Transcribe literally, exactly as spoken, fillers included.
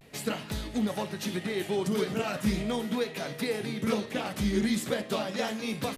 Una volta ci vedevo due prati, non due cantieri bloccati rispetto agli anni